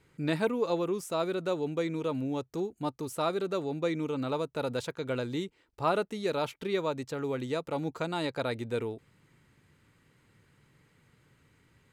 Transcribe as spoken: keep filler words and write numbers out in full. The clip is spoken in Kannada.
ನೆಹರೂ ಅವರು ಸಾವಿರದ ಒಂಬೈನೂರ ಮೂವತ್ತು ಮತ್ತು ಸಾವಿರದ ಒಂಬೈನೂರ ನಲವತ್ತರ ದಶಕಗಳಲ್ಲಿ ಭಾರತೀಯ ರಾಷ್ಟ್ರೀಯವಾದಿ ಚಳುವಳಿಯ ಪ್ರಮುಖ ನಾಯಕರಾಗಿದ್ದರು.